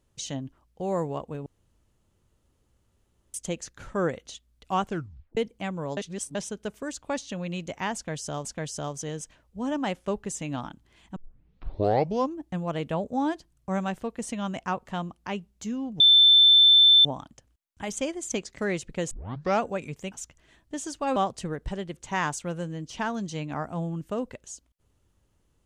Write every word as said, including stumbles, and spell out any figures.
or what we want. This takes courage. Author David Emerald suggests that the first question we need to ask ourselves ourselves is, what am I focusing on? Am I problem and what I don't want, or am I focusing on the outcome I do want? I say this takes courage because about what you think. This is why we default to repetitive tasks rather than challenging our own focus.